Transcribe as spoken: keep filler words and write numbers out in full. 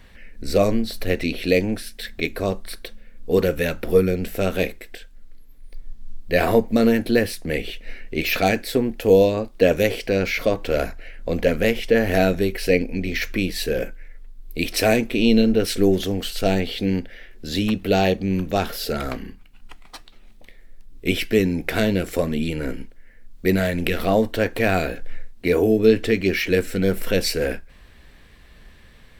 sonst hätt ich längst gekotzt oder wär brüllend verreckt. Der Hauptmann entlässt mich, ich schreit zum Tor, der Wächter Schrotter und der Wächter Herwig senken die Spieße. Ich zeig ihnen das Losungszeichen, sie bleiben wachsam. Ich bin keiner von ihnen, bin ein gerauter Kerl, gehobelte, geschliffene Fresse.